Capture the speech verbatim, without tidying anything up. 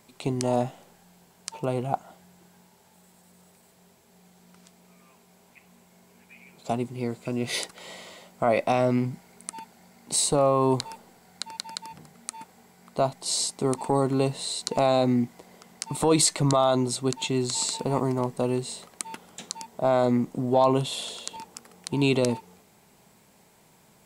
you can uh, play that. You can't even hear it, can you? Alright, um, so that's the record list. Um, voice commands, which is, I don't really know what that is. Um, wallet, you need a